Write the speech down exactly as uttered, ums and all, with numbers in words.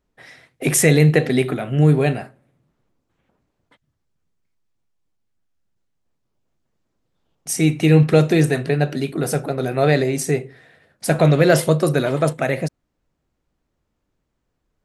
Excelente película, muy buena. Sí, tiene un plot twist de en plena película, o sea, cuando la novia le dice, o sea, cuando ve las fotos de las otras parejas.